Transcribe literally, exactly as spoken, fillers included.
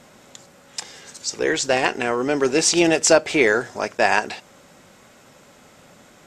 So there's that. Now remember, this unit's up here like that.